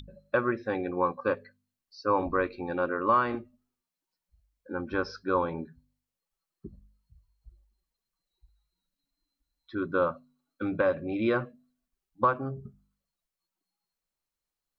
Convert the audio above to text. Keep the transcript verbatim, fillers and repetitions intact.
everything in one click. So I'm breaking another line, and I'm just going to the embed media button,